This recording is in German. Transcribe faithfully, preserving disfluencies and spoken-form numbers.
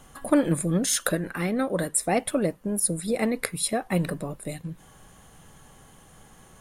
Nach Kundenwunsch können eine oder zwei Toiletten sowie eine Küche eingebaut werden.